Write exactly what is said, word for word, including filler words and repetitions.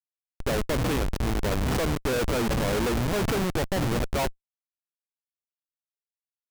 由訓飛人士渾身嘅制裁，離唔開中國方面嘅合作。